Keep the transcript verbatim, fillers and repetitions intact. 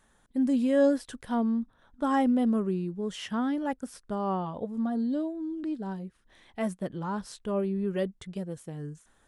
In the years to come, thy memory will shine like a star over my lonely life, as that last story we read together says.